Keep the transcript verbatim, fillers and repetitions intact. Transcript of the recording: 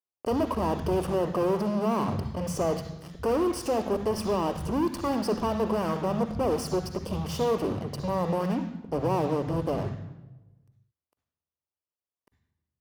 Then the crab gave her a golden rod, and said, "Go and strike with this rod three times upon the ground on the place which the king showed you, and tomorrow morning the wall will be there."